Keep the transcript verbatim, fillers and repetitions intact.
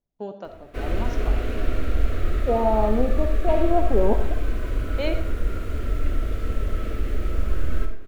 通ったとかってありますか？いやー、めちゃくちゃありますよ。え